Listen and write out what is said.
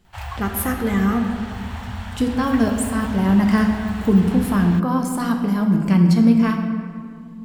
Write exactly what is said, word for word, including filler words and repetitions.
รับทราบแล้วจุดเต้าเลิฟทราบแล้วนะคะคุณผู้ฟังก็ทราบแล้วเหมือนกันใช่ไหมคะ